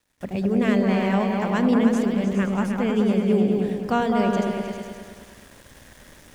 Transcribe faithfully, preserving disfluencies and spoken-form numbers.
หมดอายุนานแล้วแต่ว่ามีหนังสือเดินทางออสเตรเลียอยู่ก็เลยจะ